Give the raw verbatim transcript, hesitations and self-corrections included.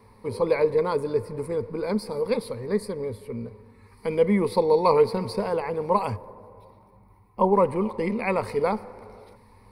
ويصلي على الجنازة التي دفنت بالأمس، هذا غير صحيح، ليس من السنة. النبي صلى الله عليه وسلم سأل عن امرأة أو رجل، قيل على خلاف